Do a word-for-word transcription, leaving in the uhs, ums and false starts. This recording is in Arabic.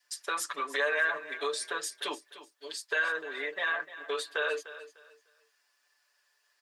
Gustas colombiana, me gustas tú. Gustas, Virginia, me gustas.